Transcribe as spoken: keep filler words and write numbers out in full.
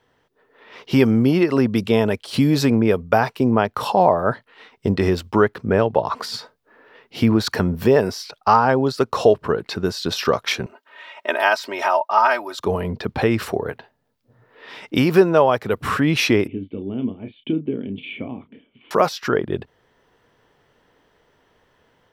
He immediately began accusing me of backing my car into his brick mailbox. He was convinced I was the culprit to this destruction and asked me how I was going to pay for it. Even though I could appreciate his dilemma, I stood there in shock, frustrated.